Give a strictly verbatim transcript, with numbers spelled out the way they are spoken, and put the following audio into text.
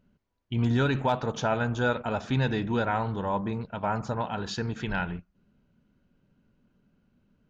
I migliori quattro challenger alla fine dei due round robin avanzano alle semifinali.